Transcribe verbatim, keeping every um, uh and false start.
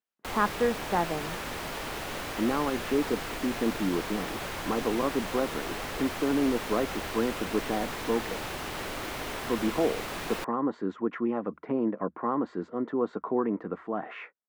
Chapter seven. And now I, Jacob, speak unto you again, my beloved brethren, concerning this righteous branch of which I have spoken. For behold, the promises which we have obtained are promises unto us according to the flesh.